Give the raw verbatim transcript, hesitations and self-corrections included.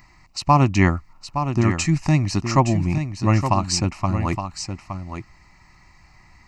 Spotted Deer, Spotted there deer. are two things that there trouble me, Running Fox said finally. Fox said finally.